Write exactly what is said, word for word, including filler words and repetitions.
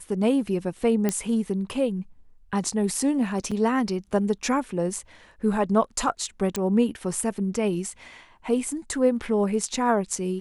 the navy of a famous heathen king, and no sooner had he landed than the travellers, who had not touched bread or meat for seven days, hastened to implore his charity.